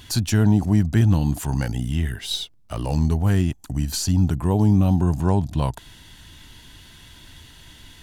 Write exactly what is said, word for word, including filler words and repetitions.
It's a journey we've been on for many years. Along the way, we've seen the growing number of roadblocks